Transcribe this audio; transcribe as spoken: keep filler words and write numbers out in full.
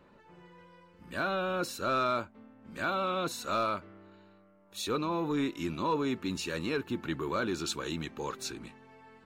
Мясо! Мясо! Все новые и новые пенсионерки прибывали за своими порциями.